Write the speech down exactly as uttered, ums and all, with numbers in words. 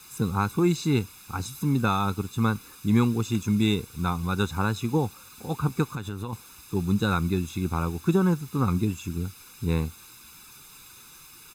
승. 아, 소희씨 아쉽습니다. 그렇지만 임용고시 준비 나, 마저 잘하시고 꼭 합격하셔서 또 문자 남겨주시길 바라고 그 전에도 또 남겨주시고요. 예.